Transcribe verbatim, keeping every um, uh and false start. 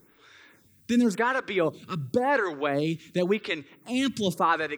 then there's got to be a, a better way that we can amplify that